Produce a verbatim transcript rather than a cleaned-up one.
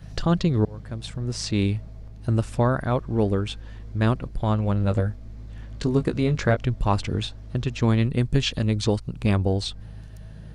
taunting roar comes from the sea, and the far-out rollers mount upon one another, to look at the entrapped impostors, and to join in impish and exultant gambols.